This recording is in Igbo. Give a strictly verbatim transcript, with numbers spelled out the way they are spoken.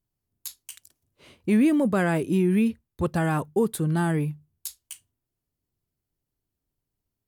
Iri mụbara iri pụtara otu narị.